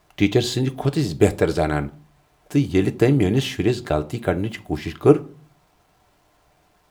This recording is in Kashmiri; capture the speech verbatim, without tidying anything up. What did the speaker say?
ٹیچر سٕنٛدِ کھۄتہٕ بہتر زانان تہٕ ییٚلہ تٔمۍ میٲنس شُرس غلطی کڑنٕچ کوٗشش کٔر